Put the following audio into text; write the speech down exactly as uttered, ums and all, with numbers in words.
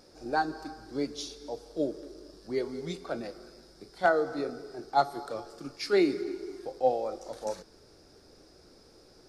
Atlantic bridge of hope where we reconnect the Caribbean and Africa through trade for all of our